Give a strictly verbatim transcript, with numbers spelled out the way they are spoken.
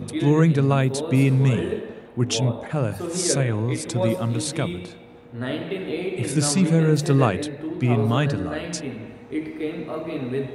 Glorying delight be in me, which impelleth sails to the undiscovered. If the seafarer's delight be in my delight, it came again with